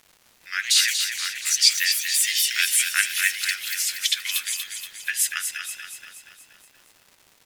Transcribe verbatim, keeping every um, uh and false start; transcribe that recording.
Manche Pflanzen stellen sich als anfälliger für Sucht aus als andere.